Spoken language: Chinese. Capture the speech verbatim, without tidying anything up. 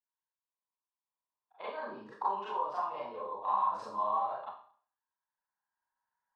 哎，那你工作上面有啊、什么